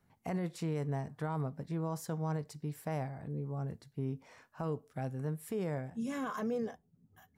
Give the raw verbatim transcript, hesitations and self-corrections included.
energy in that drama, but you also want it to be fair and you want it to be hope rather than fear. Yeah, I mean,